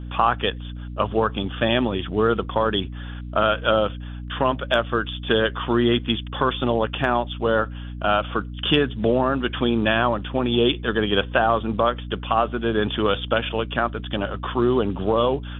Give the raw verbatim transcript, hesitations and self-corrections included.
pockets of working families. We're the party uh, of Trump efforts to create these personal accounts where uh, for kids born between now and twenty-eight, they're going to get a thousand bucks deposited into a special account that's going to accrue and grow